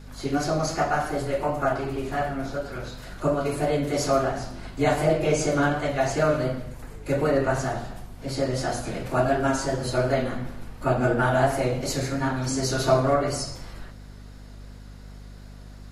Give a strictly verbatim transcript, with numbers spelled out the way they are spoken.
Si no somos capaces de compatibilizar nosotros como diferentes olas y hacer que ese mar tenga ese orden, ¿qué puede pasar? Ese desastre, cuando el mar se desordena, cuando el mar hace esos tsunamis, esos horrores.